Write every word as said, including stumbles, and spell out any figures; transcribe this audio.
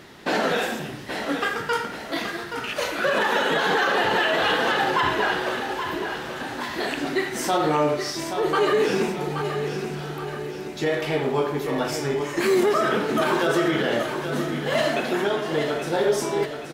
Sun rose, sun rose. Jet came and woke me from my sleep. He does every day. He milked me, but today was